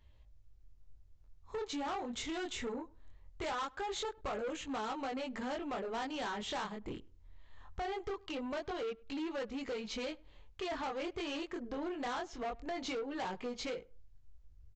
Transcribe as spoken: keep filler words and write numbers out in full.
હું જ્યાં ઉછર્યો છું તે આકર્ષક પડોશમાં મને ઘર મળવાની આશા હતી, પરંતુ કિંમતો એટલી વધી ગઈ છે કે હવે તે એક દૂરના સ્વપ્ન જેવું લાગે છે.